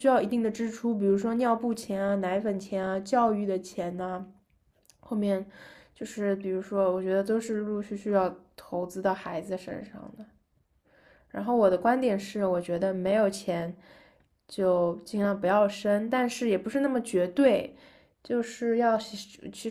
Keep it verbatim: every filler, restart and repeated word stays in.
需要一定的支出，比如说尿布钱啊、奶粉钱啊、教育的钱呐、啊，后面就是比如说，我觉得都是陆陆续续要投资到孩子身上的。然后我的观点是，我觉得没有钱就尽量不要生，但是也不是那么绝对，就是要其